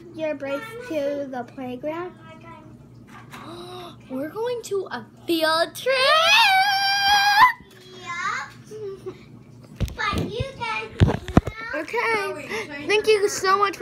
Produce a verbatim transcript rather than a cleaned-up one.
your breaks to the playground? We're going to a field trip! Yep. But you guys... Okay. Thank you so much for